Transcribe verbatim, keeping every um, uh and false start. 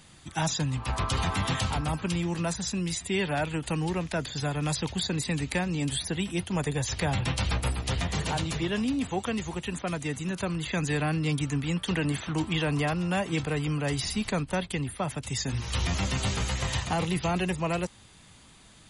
asany. Anampy ny orinasa sy ny mistera ary ireo tanora mitady fizarana asa kosa ny sendika ny indostria eto Madagasikara. Any ivelany nivoaka ny vokatry ny fanadihadiana tamin'ny fianjairan'ny angidim-by nitondra ny filoha iranianina Ebrahim Raisi ka nitarika ny fahafatesany. Ary livandra ny malala